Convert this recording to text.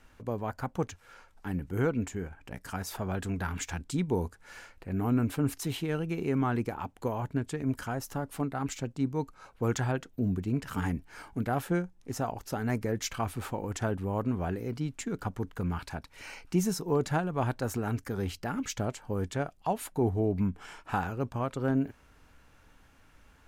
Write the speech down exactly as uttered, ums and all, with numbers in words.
aber war kaputt. Eine Behördentür der Kreisverwaltung Darmstadt-Dieburg. Der neunundfünfzigjährige ehemalige Abgeordnete im Kreistag von Darmstadt-Dieburg wollte halt unbedingt rein. Und dafür ist er auch zu einer Geldstrafe verurteilt worden, weil er die Tür kaputt gemacht hat. Dieses Urteil aber hat das Landgericht Darmstadt heute aufgehoben. H R-Reporterin